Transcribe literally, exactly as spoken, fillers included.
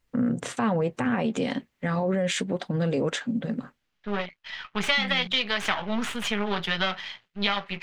嗯，范围大一点，然后认识不同的流程，对吗？对，我现在在嗯这个小公司，其实我觉得要比